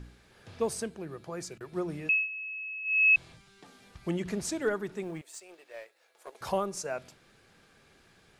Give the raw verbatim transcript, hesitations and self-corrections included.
they'll simply replace it. It really is. When you consider everything we've seen today, from concept